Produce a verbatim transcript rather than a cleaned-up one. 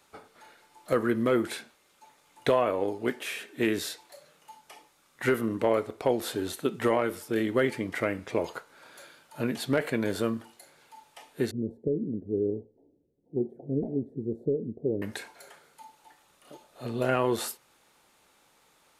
a remote dial which is driven by the pulses that drive the waiting train clock, and its mechanism is an escapement wheel which, when it reaches a certain point, allows